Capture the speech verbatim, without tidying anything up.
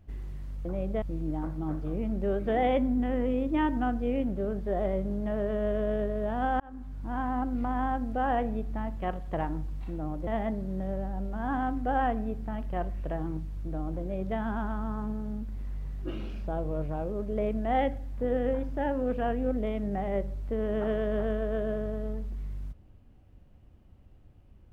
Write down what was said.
Il y en a une douzaine, il y en a une douzaine. À ma baille un cartran, dans des à ma baille un cartran, dans des dents. Ça va j'ajoute les mettre, ça va j'ajoute les mettre.